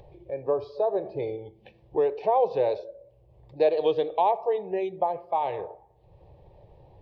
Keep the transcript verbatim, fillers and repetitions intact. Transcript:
in verse seventeen, where it tells us that it was an offering made by fire.